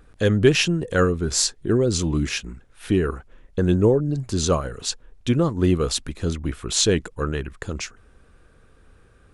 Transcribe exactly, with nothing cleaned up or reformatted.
Ambition, avarice, irresolution, fear, and inordinate desires do not leave us because we forsake our native country.